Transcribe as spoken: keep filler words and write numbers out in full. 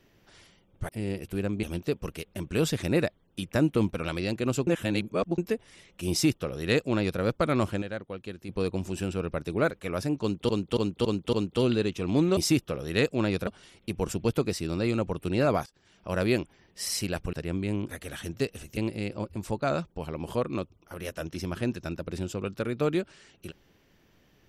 para que estuvieran bien, porque empleo se genera, y tanto, pero en la medida en que no se genera, que insisto, lo diré una y otra vez para no generar cualquier tipo de confusión sobre el particular, que lo hacen con todo, con todo, con todo, con todo, con todo el derecho del mundo, insisto, lo diré una y otra vez, y por supuesto que sí, donde hay una oportunidad vas. Ahora bien, si las estarían bien a que la gente efectivamente eh, enfocadas, pues a lo mejor no habría tantísima gente, tanta presión sobre el territorio, y